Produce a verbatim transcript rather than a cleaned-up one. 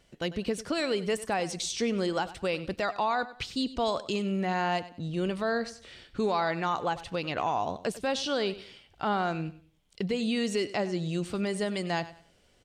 Like, because clearly this guy is extremely left-wing, but there are people in that universe who are not left-wing at all. Especially, um, they use it as a euphemism in that